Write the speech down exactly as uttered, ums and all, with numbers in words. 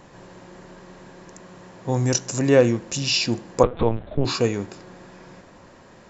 умертвляю пищу потом кушают